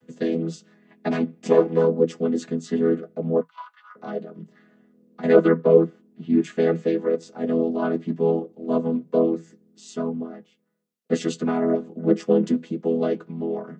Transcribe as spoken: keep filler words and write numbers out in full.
things, and I don't know which one is considered a more popular item. I know they're both huge fan favorites. I know a lot of people love them both so much. It's just a matter of which one do people like more.